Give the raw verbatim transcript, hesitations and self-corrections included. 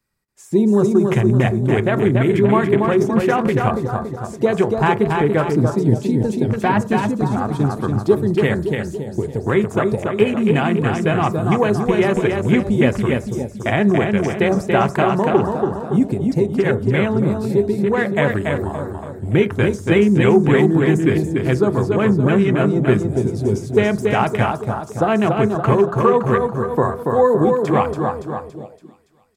Seamlessly connect with every major marketplace and shopping cart. Schedule package pickups and see your cheapest and fastest shipping options from different carriers with rates up to eighty-nine percent off U S P S and U P S rates. And with the Stamps dot com mobile, you can take care of mailing and shipping wherever you are. Make the same no-brainer decision as over one million other businesses with Stamps dot com. Sign up with code PROGRAM for a four-week trial.